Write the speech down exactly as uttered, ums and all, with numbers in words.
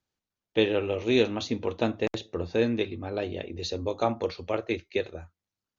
Pero los ríos más importantes proceden del Himalaya y desembocan por su parte izquierda.